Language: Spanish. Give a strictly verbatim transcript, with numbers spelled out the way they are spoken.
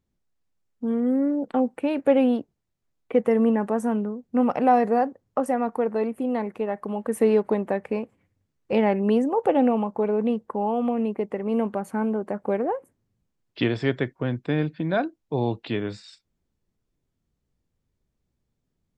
Mm, ok, pero ¿y qué termina pasando? No, ma- la verdad, o sea, me acuerdo del final que era como que se dio cuenta que era el mismo, pero no me acuerdo ni cómo, ni qué terminó pasando, ¿te acuerdas? ¿Quieres que te cuente el final o quieres